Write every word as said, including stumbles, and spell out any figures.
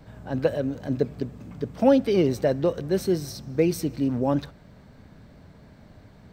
And the, um, and the, the, the point is that th this is basically one